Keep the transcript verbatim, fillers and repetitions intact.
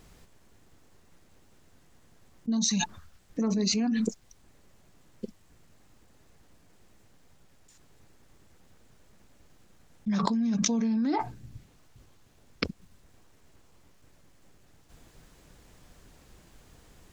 No sé, profesión. ¿La comida por M?